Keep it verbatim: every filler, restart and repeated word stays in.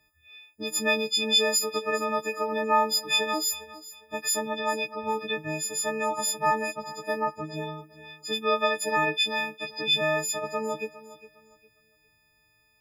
Nicméně tím, že s touto problematikou nemám zkušenost, tak jsem hledala někoho, kdo by se se mnou a s vámi o toto téma podělil, což bylo velice náročné, protože se o tom mluvit.